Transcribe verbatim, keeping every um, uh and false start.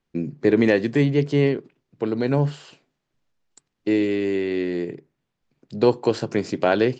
Pero mira, yo te diría que por lo menos eh, dos cosas principales